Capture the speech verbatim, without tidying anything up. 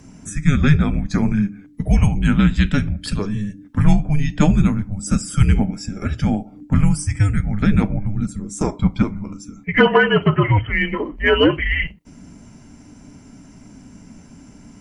စီကလိုက်နာမှုကြောင့်လည်းအခုလိုအမြန်လဲရတိုက်မှုဖြစ်လာရင်ဘလို့အကူကြီးတောင်းနေတာတွေကိုဆက်ဆွေးနွေးမှာပါဆရာအဲ့တော့ဘလို့စီကံတွေကိုလိုက်နာဖို့လို့လဲဆိုတော့စပြောပြပြပါလားဆရာဒီကမိုင်းနဲ့ပတ်သက်လို့ဆိုရင်တော့ဒီလိုပြီး